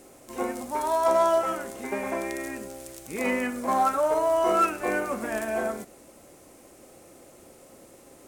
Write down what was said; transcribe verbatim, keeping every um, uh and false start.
in my old new home.